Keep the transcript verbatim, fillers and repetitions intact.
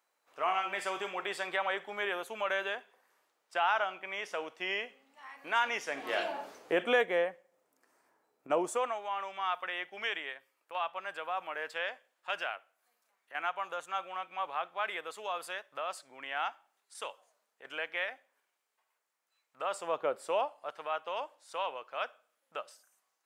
ત્રણ અંકની સૌથી મોટી સંખ્યામાં એક ઉમેરીએ તો શું મળે છે? ચાર અંકની સૌથી નાની સંખ્યા. એટલે કે નવસો નવ્વાણું માં આપણે એક ઉમેરીએ તો આપણને જવાબ મળે છે હજાર. એના પણ દસ ના ગુણકમાં ભાગ પાડીએ તો શું આવશે? દસ ગુણ્યા સો. એટલે કે દસ વખત સો અથવા તો સો વખત દસ.